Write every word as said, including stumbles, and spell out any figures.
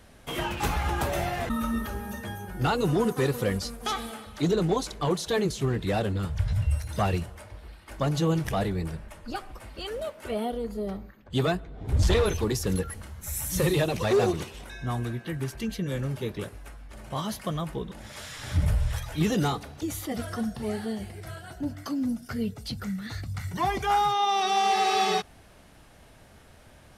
நாங்க மூணு பேர் ஃப்ரெண்ட்ஸ். இதுல மோஸ்ட் அவுட்ஸ்டாண்டிங் ஸ்டூடெண்ட் யாருன்னா பாரி, பஞ்சவன் பாரிவேந்தன். என்ன பேர் இது? இவன் சேவர் கொடி செந்தர். சரியான பைலாங்குடி. நான் உங்ககிட்ட டிஸ்டிங்ஷன் வேணும்னு கேட்கல, பாஸ் பண்ணா போதும். இது நான் சரிக்கும் போது முக்கு முக்கு இச்சுக்குமா.